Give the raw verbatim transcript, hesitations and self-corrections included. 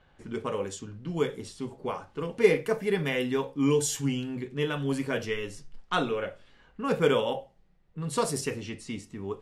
due parole sul due e sul quattro per capire meglio lo swing nella musica jazz. Allora, noi però, non so se siete jazzisti voi,